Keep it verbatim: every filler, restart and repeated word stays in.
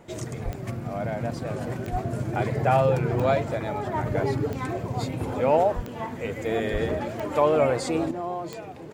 Ahora, gracias al Estado del Uruguay, tenemos una casa. Sí, yo, este, todos los vecinos...